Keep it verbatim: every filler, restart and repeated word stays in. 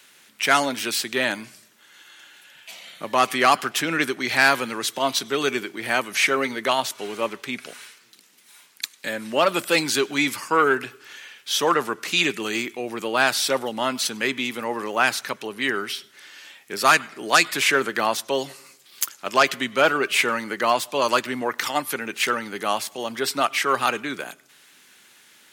challenged us again about the opportunity that we have and the responsibility that we have of sharing the gospel with other people. And one of the things that we've heard sort of repeatedly over the last several months and maybe even over the last couple of years is I'd like to share the gospel. I'd like to be better at sharing the gospel. I'd like to be more confident at sharing the gospel. I'm just not sure how to do that.